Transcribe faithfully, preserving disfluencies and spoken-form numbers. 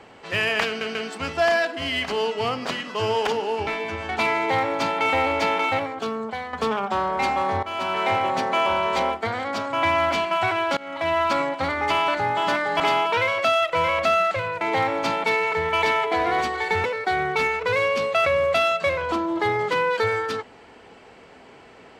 Ends with that evil one below.